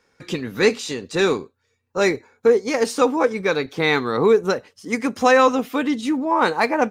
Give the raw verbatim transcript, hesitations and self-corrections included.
conviction too. Like, yeah, so what? You got a camera. Who like you can play all the footage you want. I got a